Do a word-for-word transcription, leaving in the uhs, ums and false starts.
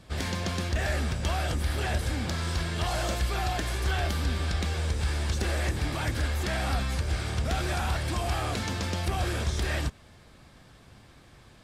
In euren Fressen, eure Fähigkeiten stehen weit verzerrt am Reaktor, wo wir stehen.